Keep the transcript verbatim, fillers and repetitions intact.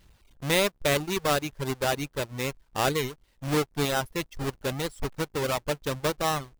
मैं पहली बारी खरीदारी करने आह्ले लोकें आस्तै छूट कन्नै सुखद तौरा पर चंभत आं।